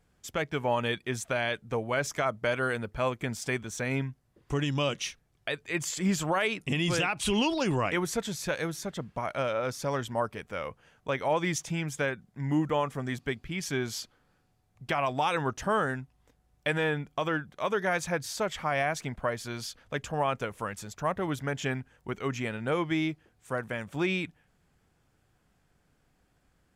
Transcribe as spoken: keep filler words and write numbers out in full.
perspective on it is that the West got better and the Pelicans stayed the same. Pretty much. It's he's right, and he's absolutely right. It was such a it was such a, uh, a seller's market, though. Like all these teams that moved on from these big pieces got a lot in return, and then other other guys had such high asking prices. Like Toronto, for instance, Toronto was mentioned with O G Anunoby, Fred VanVleet.